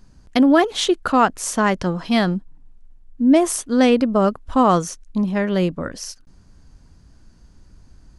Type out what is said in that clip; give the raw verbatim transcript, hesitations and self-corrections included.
And when she caught sight of him, Miss Ladybug paused in her labors.